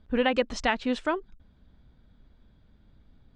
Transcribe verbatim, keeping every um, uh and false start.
Who did I get the statues from?